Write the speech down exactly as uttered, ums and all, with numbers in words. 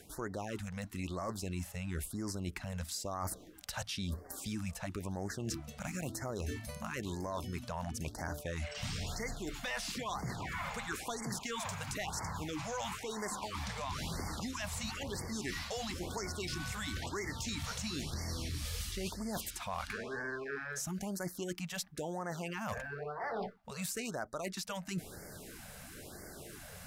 For a guy to admit that he loves anything or feels any kind of soft, touchy, feely type of emotions. But I gotta tell you, I love McDonald's McCafe. Take your best shot. Put your fighting skills to the test in the world-famous Octagon. U F C Undisputed, only for PlayStation three. Rated T for teen. Jake, we have to talk. Sometimes I feel like you just don't want to hang out. Well, you say that, but I just don't think...